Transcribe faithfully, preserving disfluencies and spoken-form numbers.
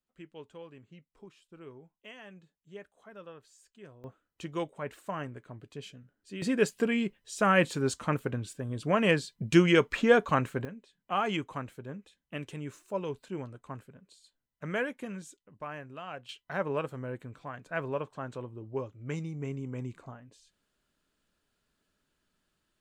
people told him, he pushed through, and he had quite a lot of skill to go quite far in the competition. So you see there's three sides to this confidence thing. Is one is, do you appear confident? Are you confident? And can you follow through on the confidence? Americans, by and large, I have a lot of American clients. I have a lot of clients all over the world. Many, many, many clients.